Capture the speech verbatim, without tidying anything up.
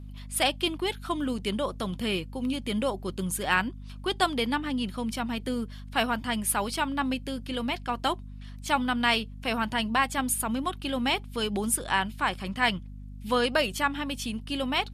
sẽ kiên quyết không lùi tiến độ tổng thể cũng như tiến độ của từng dự án, quyết tâm đến năm hai nghìn không trăm hai mươi tư phải hoàn thành sáu trăm năm mươi tư ki lô mét cao tốc. Trong năm nay, phải hoàn thành ba trăm sáu mươi mốt ki lô mét với bốn dự án phải khánh thành. Với bảy trăm hai mươi chín ki lô mét